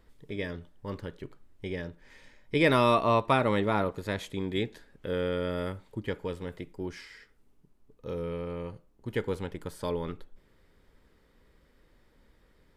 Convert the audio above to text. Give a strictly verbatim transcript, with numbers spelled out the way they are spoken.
Igen, mondhatjuk. Igen. Igen, a, a párom egy vállalkozást indít, ö, kutyakozmetikus, ö, kutyakozmetika szalont.